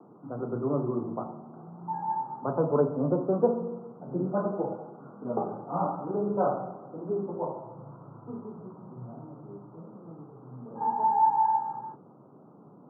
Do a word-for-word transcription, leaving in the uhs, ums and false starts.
Dalam berdua dulu lupa. Batal korek ngedek ngedek. Jadi pada kok. Ah, ini kita. Ini itu kok.